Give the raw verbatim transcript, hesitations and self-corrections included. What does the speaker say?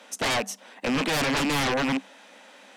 stats, and look at it right now. We're